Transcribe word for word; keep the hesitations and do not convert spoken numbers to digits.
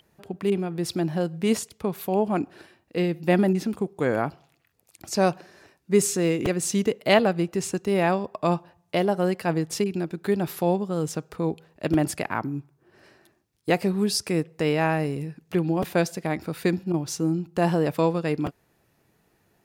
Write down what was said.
problemer, hvis man havde vidst på forhånd, øh, hvad man ligesom kunne gøre. Så hvis øh, jeg vil sige, det allervigtigste, det er jo at allerede i graviditeten at begynde at forberede sig på, at man skal amme. Jeg kan huske, da jeg øh, blev mor første gang for femten år siden, der havde jeg forberedt mig